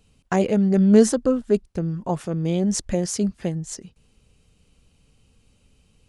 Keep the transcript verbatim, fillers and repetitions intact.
I am the miserable victim of a man's passing fancy.